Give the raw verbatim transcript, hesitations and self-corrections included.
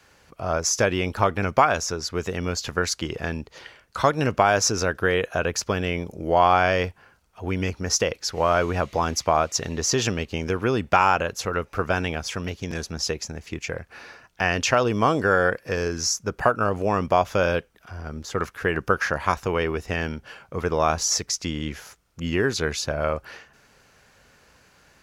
uh, studying cognitive biases with Amos Tversky. And cognitive biases are great at explaining why we make mistakes, why we have blind spots in decision-making. They're really bad at sort of preventing us from making those mistakes in the future. And Charlie Munger is the partner of Warren Buffett, um, sort of created Berkshire Hathaway with him over the last sixty years or so.